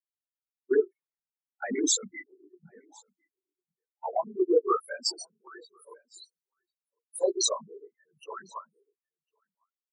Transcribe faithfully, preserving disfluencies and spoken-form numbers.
Really? I knew some people who I knew some people. Along the river offenses and worries of offense. Focus on moving and enjoying fun.